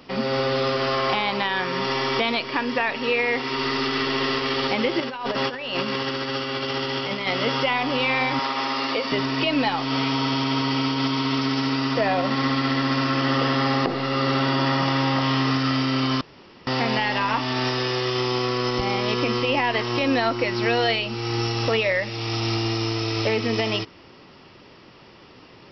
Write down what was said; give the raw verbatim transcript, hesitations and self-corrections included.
and um, then it comes out here, and this is all the cream, and then this down here is the skim milk. So, turn that off, and you can see how the skim milk is really clear. There isn't any